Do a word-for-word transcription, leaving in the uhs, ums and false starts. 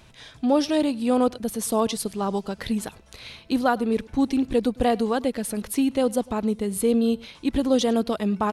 Можно е регионот да се соочи со длабока криза. И Владимир Путин предупредува дека санкциите од западните земји и предложеното ембарго